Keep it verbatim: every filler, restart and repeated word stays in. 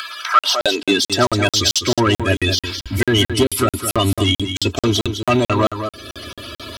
president is telling us a story that is very different from the supposed uninterrupted